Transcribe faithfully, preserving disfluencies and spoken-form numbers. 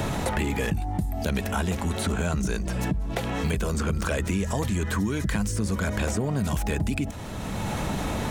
Pegeln, damit alle gut zu hören sind. Mit unserem drei D Audio Tool kannst du sogar Personen auf der digitalen